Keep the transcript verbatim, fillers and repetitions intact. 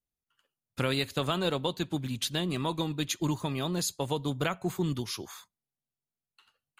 Projektowane roboty publiczne nie mogą być uruchomione z powodu braku funduszów